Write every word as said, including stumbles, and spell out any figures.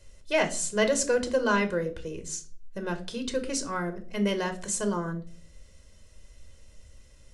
Yes, let us go to the library, please. The Marquis took his arm, and they left the salon.